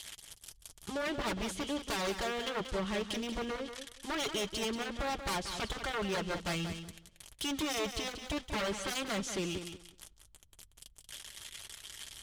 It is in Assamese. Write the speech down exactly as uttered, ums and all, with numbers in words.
মই ভাবিছিলোঁ তাইৰ কাৰণে উপহাৰ কিনিবলৈ মই এটিএমৰ পৰা পাঁচশ টকা উলিয়াব পাৰিম, কিন্তু এটিএমটোত পইচাই নাছিল।